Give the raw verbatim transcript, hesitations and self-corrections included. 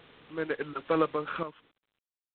من إلا طلبا خاف